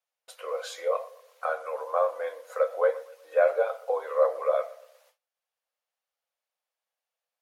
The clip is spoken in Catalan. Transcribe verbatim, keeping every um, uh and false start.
Menstruació anormalment freqüent, llarga o irregular.